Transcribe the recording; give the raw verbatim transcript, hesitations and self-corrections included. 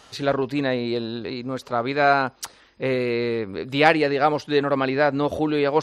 Si la rutina y, el, y nuestra vida eh, diaria, digamos, de normalidad, no julio y agosto,